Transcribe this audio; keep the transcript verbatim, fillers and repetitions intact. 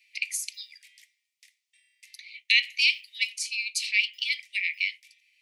explore. I'm then going to type in wagon